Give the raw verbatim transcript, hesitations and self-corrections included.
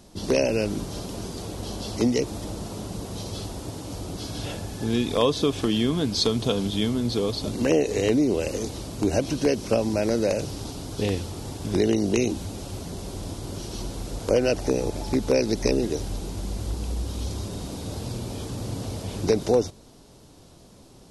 There and inject. Also for humans, sometimes humans also. Anyway, you have to take from another yeah. living being. Why not prepare the chemical? Then post.